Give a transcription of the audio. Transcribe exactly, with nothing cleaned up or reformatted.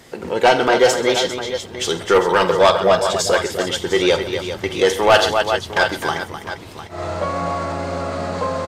I got into my destination. Actually drove around the block once just so I could finish the video. Thank you guys for watching. Happy flying.